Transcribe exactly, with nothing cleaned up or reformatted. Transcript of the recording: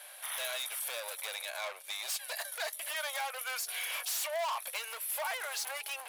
I need to fail at getting out of these. Getting out of this swamp, and the fire is making